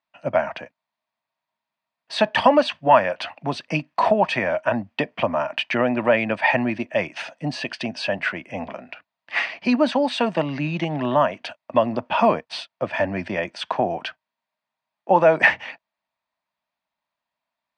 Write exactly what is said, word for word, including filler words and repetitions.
about it. Sir Thomas Wyatt was a courtier and diplomat during the reign of Henry the Eighth in sixteenth century England. He was also the leading light among the poets of Henry the Eighth's court. Although